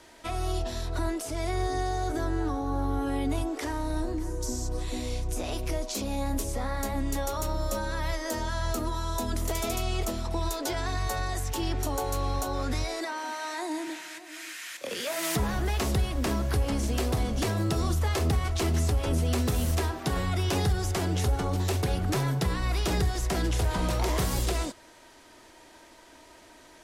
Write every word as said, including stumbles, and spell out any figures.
Until the morning comes, take a chance, I know our love won't fade, we'll just keep holding on. Your love makes me go crazy with your moves like Patrick Swayze. Make my body lose control, make my body lose control. I can't